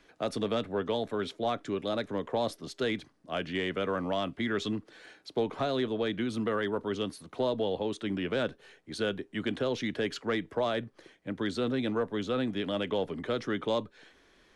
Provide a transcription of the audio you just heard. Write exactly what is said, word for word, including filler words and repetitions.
That's an event where golfers flock to Atlantic from across the state. I G A veteran Ron Peterson spoke highly of the way Duesenberry represents the club while hosting the event. He said, "You can tell she takes great pride in presenting and representing the Atlantic Golf and Country Club.